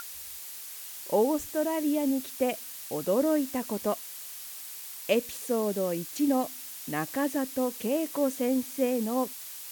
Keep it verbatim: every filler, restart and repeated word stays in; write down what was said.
オーストラリアに来て驚いたこと。エピソードいちの中里恵子先生の